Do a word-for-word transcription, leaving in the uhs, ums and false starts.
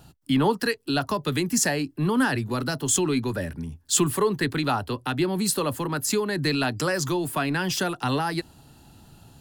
Inoltre, la COP ventisei non ha riguardato solo i governi. Sul fronte privato abbiamo visto la formazione della Glasgow Financial Alliance